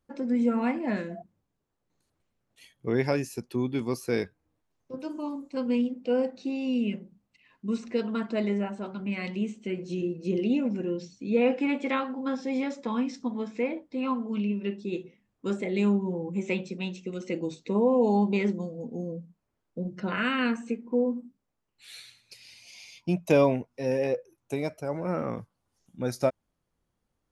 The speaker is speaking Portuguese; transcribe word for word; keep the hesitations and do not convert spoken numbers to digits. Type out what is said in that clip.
Tudo jóia? Oi, Raíssa, tudo e você? Tudo bom também. Estou aqui buscando uma atualização na minha lista de, de livros e aí eu queria tirar algumas sugestões com você. Tem algum livro que você leu recentemente que você gostou, ou mesmo um, um, um clássico? Então, é, tem até uma, uma história.